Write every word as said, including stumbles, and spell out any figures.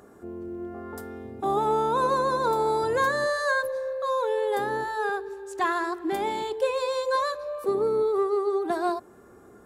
Oh, love, oh, love, stop making a fool of